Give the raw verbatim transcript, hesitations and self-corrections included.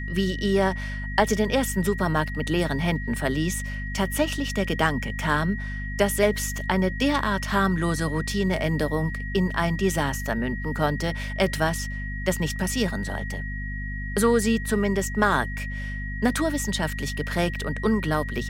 wie ihr, als ihr den ersten Supermarkt mit leeren Händen verließ, tatsächlich der Gedanke kam, dass selbst eine derart harmlose Routineänderung in ein Desaster münden konnte, etwas, das nicht passieren sollte. So sieht zumindest Mark, naturwissenschaftlich geprägt und unglaublich